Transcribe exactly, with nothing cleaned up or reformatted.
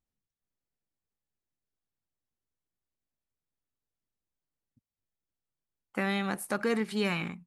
تمام، هتستقر فيها يعني.